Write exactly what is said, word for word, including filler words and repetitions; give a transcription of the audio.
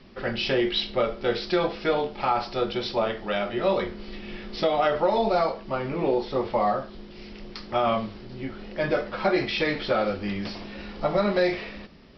different shapes, but they're still filled pasta just like ravioli. So I've rolled out my noodles so far. Um, you end up cutting shapes out of these. I'm going to make